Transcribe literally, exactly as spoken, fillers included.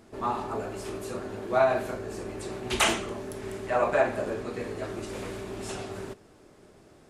ma alla distruzione del welfare, del servizio pubblico e alla perdita del potere di acquisto del